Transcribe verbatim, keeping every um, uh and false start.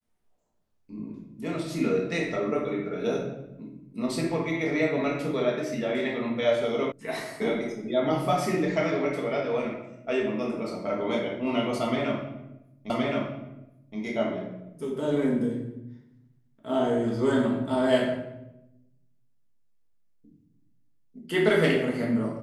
Mm, Yo no sé si lo detesto al brócoli, pero ya mm, no sé por qué querría comer chocolate si ya viene con un pedazo de brócoli. Creo que sería más fácil dejar de comer chocolate. Bueno, hay un montón de cosas para comer. Una cosa menos, una menos, ¿en qué cambia? Totalmente. Ay, Dios, bueno, a ver. ¿Qué preferís, por ejemplo?